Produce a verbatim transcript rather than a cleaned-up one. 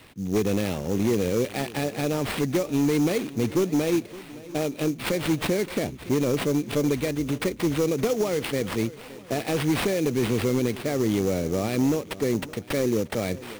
with an L, you know, and, and I've forgotten me mate, me good mate, um, and Febsy Turkamp, you know, from, from the Gadget Detectives. On Don't worry, Febsy, uh, as we say in the business, I'm going to carry you over. I'm not going to curtail your time.